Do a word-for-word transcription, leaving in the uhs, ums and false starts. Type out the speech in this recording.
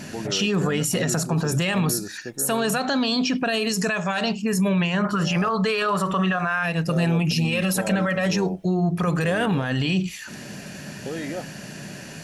Esse, essas contas demos são exatamente para eles gravarem aqueles momentos de meu Deus, eu tô milionário, eu tô ganhando muito dinheiro, só que na verdade o, o programa ali